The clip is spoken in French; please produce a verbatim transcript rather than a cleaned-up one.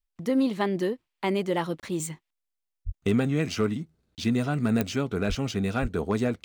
deux mille vingt-deux, année de la reprise. Emmanuel Joly, General Manager de l'agent général de Royal